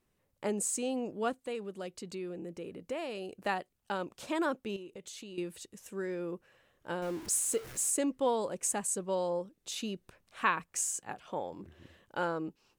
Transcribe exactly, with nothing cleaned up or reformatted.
and seeing what they would like to do in the day-to-day that um, cannot be achieved through um, si- simple, accessible, cheap hacks at home. Um,